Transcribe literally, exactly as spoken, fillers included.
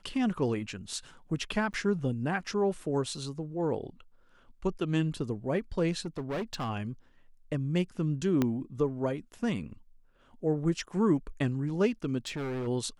mechanical agents which capture the natural forces of the world, put them into the right place at the right time, and make them do the right thing, or which group and relate the materials